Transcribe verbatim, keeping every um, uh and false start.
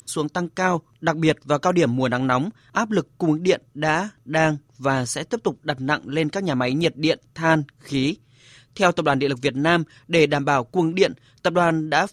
xuống tăng cao, đặc biệt vào cao điểm mùa nắng nóng, áp lực cung ứng điện đã, đang và sẽ tiếp tục đặt nặng lên các nhà máy nhiệt điện, than, khí. Theo Tập đoàn Điện lực Việt Nam, để đảm bảo cung ứng điện, tập đoàn đã